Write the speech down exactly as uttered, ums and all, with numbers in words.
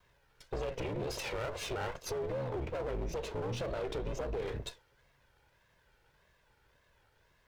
Seitdem ist Herb Schlagzeuger und organisatorischer Leiter dieser Band.